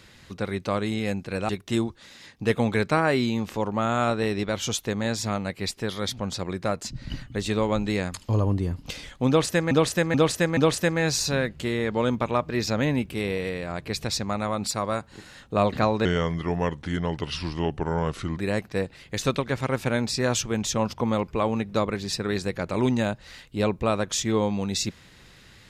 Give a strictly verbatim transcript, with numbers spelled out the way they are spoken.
El territori entre l'objectiu de concretar i informar de diversos temes en aquestes responsabilitats. Regidor, bon dia. Hola, bon dia. Un dels temes, dels temes, dels temes, dels temes que volem parlar precisament i que aquesta setmana avançava l'alcalde Andreu Martí en el tercer del programa Fil Directe és tot el que fa referència a subvencions com el Pla Únic d'Obres i Serveis de Catalunya i el Pla d'Acció Municipal